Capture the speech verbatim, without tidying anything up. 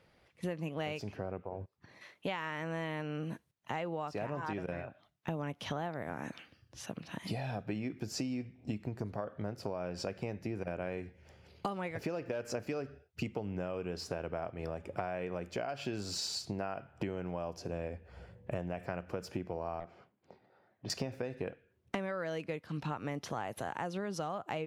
Because I think like... That's incredible. Yeah, and then I walk see, out. I don't do that. I, I want to kill everyone sometimes. Yeah, but you but see, you, you can compartmentalize. I can't do that. I... Oh my God. I feel like that's, I feel like people notice that about me. Like I, like Josh is not doing well today, and that kind of puts people off. Just can't fake it. I'm a really good compartmentalizer. As a result, I